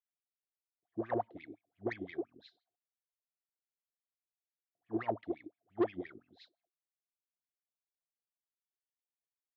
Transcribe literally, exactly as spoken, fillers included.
Rocky Williams. Rocky Williams.